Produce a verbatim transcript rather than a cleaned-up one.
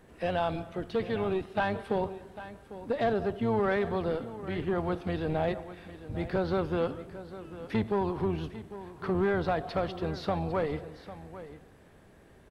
And I'm particularly thankful, Etta, that you were able to be here with me tonight because of the people whose careers I touched in some way.